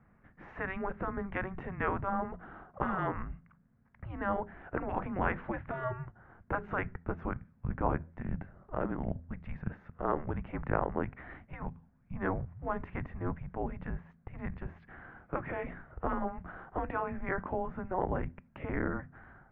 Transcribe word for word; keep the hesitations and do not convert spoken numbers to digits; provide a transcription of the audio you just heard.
sitting with them and getting to know them, um, you know, and walking life with them. That's like, that's what, what God did. I mean, like Jesus, um, when he came down, like, he, you know, wanted to get to know people. He just, he didn't just, okay, um, I'm gonna do all these miracles and not, like, care.